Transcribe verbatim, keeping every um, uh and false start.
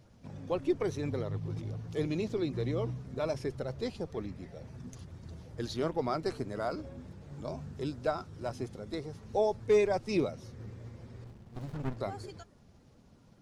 Cualquier presidente de la República, el ministro del Interior da las estrategias políticas. El señor comandante general, ¿no? Él da las estrategias operativas. Es importante.